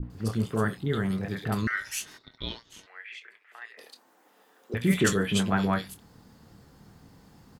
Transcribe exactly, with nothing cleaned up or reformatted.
looking for an earring that has come where she couldn't find it. The future version of my wife